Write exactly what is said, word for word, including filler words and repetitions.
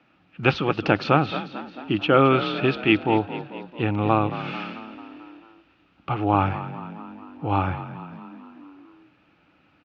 This is what the text says. He chose his people in love. But why? Why?